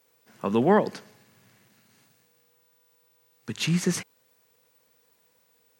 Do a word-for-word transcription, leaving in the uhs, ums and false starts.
of the world. But Jesus